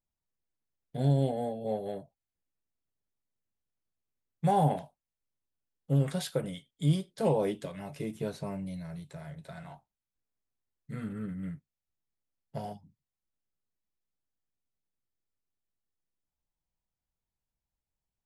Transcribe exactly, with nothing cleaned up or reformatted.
おーおーおーおー。まあ、うん、確かに、いたはいたな、ケーキ屋さんになりたいみたいな。うんうんうん。あ、